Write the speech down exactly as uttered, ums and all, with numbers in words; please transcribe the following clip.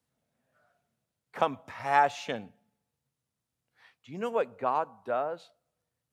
Compassion. Do you know what God does?